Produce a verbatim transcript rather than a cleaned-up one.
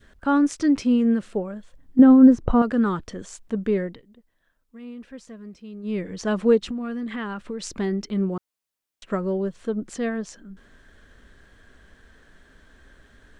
Constantine the Fourth, known as Pogonatus the Bearded, reigned for seventeen years, of which more than half were spent in one struggle with the Saracens.